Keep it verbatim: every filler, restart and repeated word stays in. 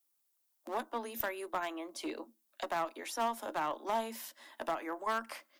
What belief are you buying into about yourself, about life, about your work?